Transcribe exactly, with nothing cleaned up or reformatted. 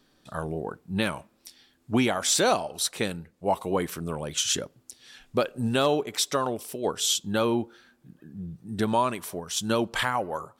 our Lord. Now, we ourselves can walk away from the relationship, but no external force, no demonic force, no power